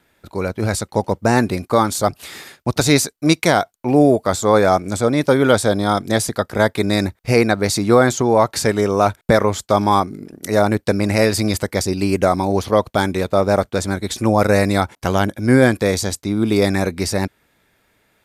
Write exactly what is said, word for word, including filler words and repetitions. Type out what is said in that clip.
kuulijat yhdessä koko bändin kanssa. Mutta siis mikä Luukas Oja? No se on Iito Ylösen ja Jessica Kräkinin Heinävesi-Joensuu-akselilla perustama ja nyttemmin Helsingistä käsin liidaama uusi rockbändi, jota on verrattu esimerkiksi nuoreen ja tällainen myönteisesti ylienergiseen